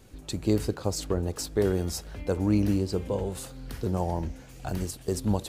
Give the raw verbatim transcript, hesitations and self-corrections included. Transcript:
to give the customer an experience that really is above the norm and is, is much